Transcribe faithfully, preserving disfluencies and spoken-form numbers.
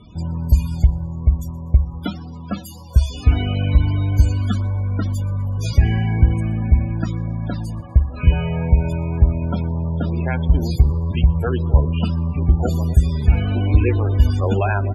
We have to be very close to the woman who delivered the lamb.